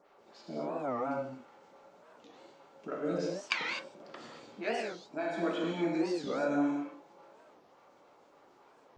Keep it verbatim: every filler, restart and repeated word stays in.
So, brothers, yes, thanks for watching this. Uh,